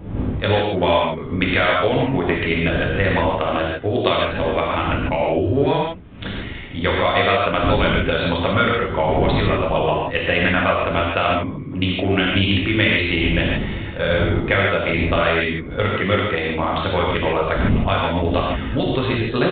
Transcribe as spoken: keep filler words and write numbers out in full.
elokuva, mikä on kuitenkin teemaltaan, että puhutaan, että se on vähän kauhua, joka ei välttämättä ole nyt semmoista mörkökauhua sillä tavalla, että ei mennä välttämättä niin kuin niihin pimeisiin ö, käytäviin tai örkkimörkkeihin, vaan se voikin olla jotakin aivan muuta. Mutta siis